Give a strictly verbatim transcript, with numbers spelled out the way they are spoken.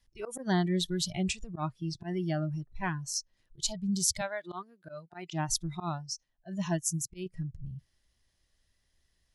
The overlanders were to enter the Rockies by the Yellowhead Pass, which had been discovered long ago by Jasper Hawes of the Hudson's Bay Company.